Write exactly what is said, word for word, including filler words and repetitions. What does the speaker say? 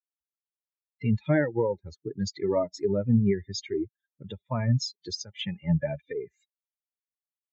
The entire world has witnessed Iraq's eleven-year history of defiance, deception, and bad faith.